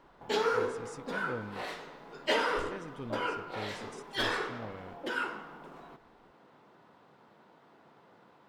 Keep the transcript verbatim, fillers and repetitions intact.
Ouais, c'est c'est quand même, hem, très étonnant cette, heu, cette situation, heu